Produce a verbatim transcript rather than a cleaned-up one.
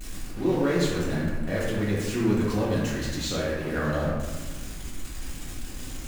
We'll race with him after we get through with the club entries decided here and on.